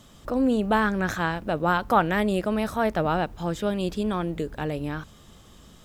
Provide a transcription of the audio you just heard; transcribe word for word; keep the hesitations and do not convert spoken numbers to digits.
ก็มีบ้างนะคะแบบว่าก่อนหน้านี้ก็ไม่ค่อยแต่ว่าแบบพอช่วงนี้ที่นอนดึกอะไรเงี้ย